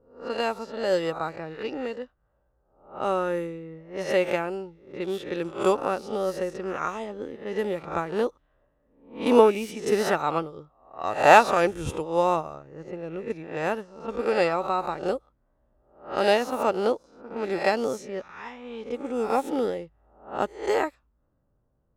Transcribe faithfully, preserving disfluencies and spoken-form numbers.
Så derfor så havde jeg bare gerne ringe med det. Og øh, jeg sagde gerne, at de spille en dum og sådan noget, og sagde til dem, nej, jeg ved ikke rigtig, om jeg kan bakke ned. I må lige sige til, hvis jeg rammer noget. Og deres øjne blev store, og jeg tænker, nu kan de lære det. Og så begynder jeg jo bare at bakke ned. Og når jeg så får den ned, så kommer de jo gerne ned og sige, ej, det kunne du jo godt finde ud af. Og der